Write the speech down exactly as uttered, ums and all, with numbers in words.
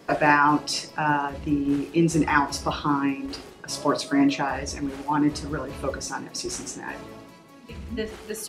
about uh, the ins and outs behind a sports franchise, and we wanted to really focus on F C Cincinnati. The, the